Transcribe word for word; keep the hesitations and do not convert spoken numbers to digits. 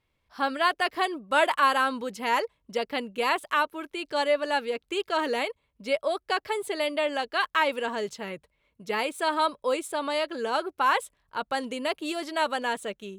हमरा तखन बड़ आराम बुझायल जखन गैस आपूर्ति करयवला व्यक्ति कहलनि जे ओ कखन सिलेंडर लऽ कऽ आबि रहल छथि, जाहिसँ हम ओहि समयक लगपास अपन दिनक योजना बना सकी।